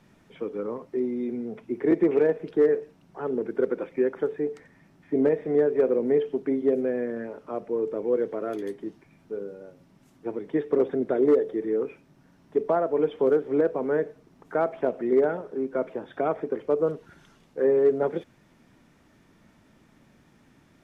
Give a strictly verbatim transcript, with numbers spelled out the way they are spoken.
Περισσότερο. Η, η Κρήτη βρέθηκε, αν με επιτρέπετε αυτή η έκφραση, στη μέση μιας διαδρομής που πήγαινε από τα βόρεια παράλια εκεί της ε, Αφρικής προς την Ιταλία κυρίως, και πάρα πολλές φορές βλέπαμε κάποια πλοία ή κάποια σκάφη, τέλος πάντων, ε, να βρίσκονται